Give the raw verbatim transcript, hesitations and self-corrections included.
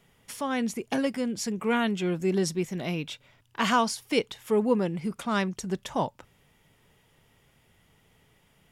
finds the elegance and grandeur of the Elizabethan age, a house fit for a woman who climbed to the top.